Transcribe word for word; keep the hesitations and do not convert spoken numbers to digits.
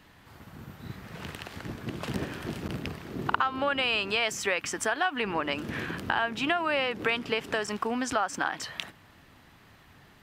Uh, morning. Yes, Rex, it's a lovely morning. Um, do you know where Brent left those Nkumas last night?